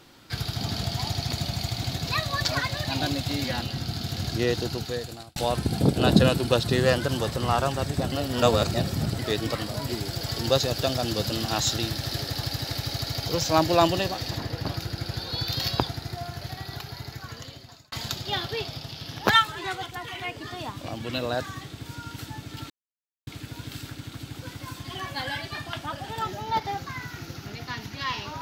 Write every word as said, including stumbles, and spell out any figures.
Enten iki kan. Nggih tutupe knalpot. Senajan tumbas dhewe enten mboten larang tapi karena ndawaknya benten. Tumbas kadang kan mboten asli. Terus lampu-lampune Pak. Iya, Pi. Orang dapat lampu kayak gitu ya? Lampunya L E D.